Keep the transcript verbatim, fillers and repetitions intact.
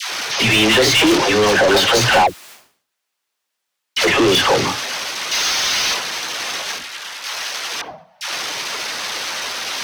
dividersi ognuno per la sua strada. E più insomma.